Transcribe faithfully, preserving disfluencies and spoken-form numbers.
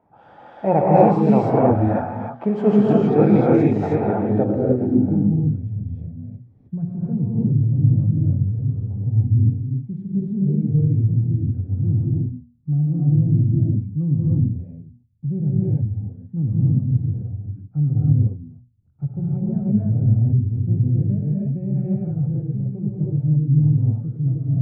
Era così strana che il suo sorriso rise la capacità per ma